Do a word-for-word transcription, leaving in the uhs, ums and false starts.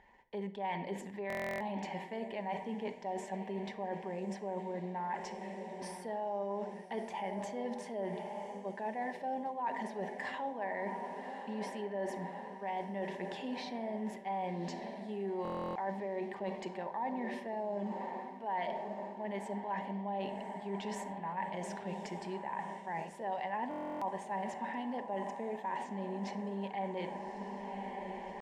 it again is very scientific, and I think it does something to our brains where we're not so attentive to look at our phone a lot, because with color, you see those red notifications and you are very quick to go on your phone, but when it's in black and white, you're just not as quick to do that. Right. So, and I don't know all the science behind it, but it's very fascinating to me, and it